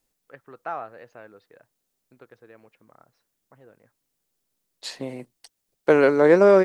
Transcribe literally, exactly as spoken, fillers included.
explotaba esa velocidad. Siento que sería mucho más, más idóneo. Sí, pero lo, yo lo veo